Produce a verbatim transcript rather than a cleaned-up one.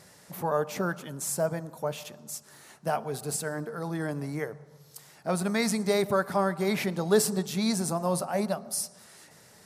for our church in seven questions that was discerned earlier in the year. It was an amazing day for our congregation to listen to Jesus on those items.